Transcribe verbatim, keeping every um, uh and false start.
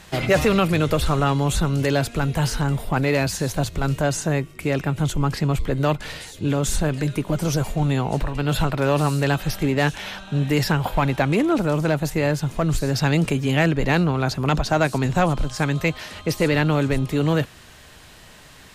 Y hace unos minutos hablábamos de las plantas sanjuaneras, estas plantas que alcanzan su máximo esplendor los veinticuatro de junio, o por lo menos alrededor de la festividad de San Juan. Y también alrededor de la festividad de San Juan, ustedes saben que llega el verano. La semana pasada comenzaba precisamente este verano, el veintiuno de